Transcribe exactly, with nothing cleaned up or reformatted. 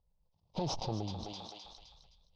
Hastily